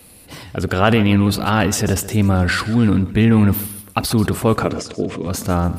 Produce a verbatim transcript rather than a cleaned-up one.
Also gerade in den U S A ist ja das Thema Schulen und Bildung eine absolute Vollkatastrophe, was da